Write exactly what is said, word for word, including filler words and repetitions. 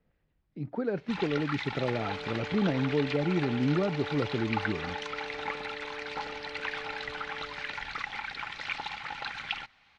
In quell'articolo lei dice tra l'altro, la prima a involgarire il linguaggio fu la televisione.